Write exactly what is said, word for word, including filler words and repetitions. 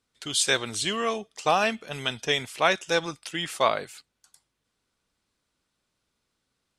two seven zero, climb and maintain flight level three five.